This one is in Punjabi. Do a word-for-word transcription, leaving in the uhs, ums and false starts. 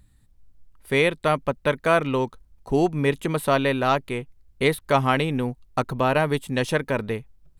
ਫੇਰ ਤਾਂ ਪੱਤਰਕਾਰ ਲੋਕ ਖੂਬ ਮਿਰਚ ਮਸਾਲੇ ਲਾ ਕੇ ਇਸ ਕਹਾਣੀ ਨੂੰ ਅਖਬਾਰਾਂ ਵਿਚ ਨਸ਼ਰ ਕਰਦੇ.